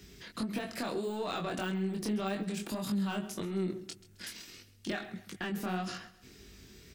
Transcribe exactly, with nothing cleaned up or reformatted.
komplett K O, aber dann mit den Leuten gesprochen hat und ja, einfach